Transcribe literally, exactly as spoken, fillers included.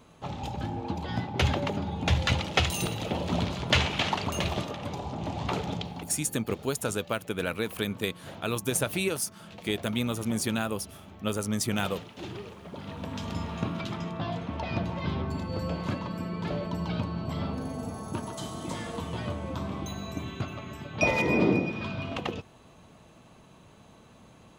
Existen propuestas de parte de la red frente a los desafíos que también nos has mencionado, nos has mencionado.